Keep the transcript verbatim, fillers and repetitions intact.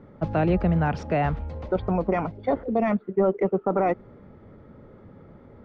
Наталья Каминарская. То, что мы прямо сейчас собираемся делать, это собрать